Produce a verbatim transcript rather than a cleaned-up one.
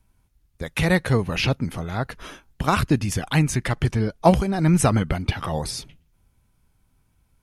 Der Kadakover Schattenverlag brachte diese Einzelkapitel auch in einem Sammelband heraus.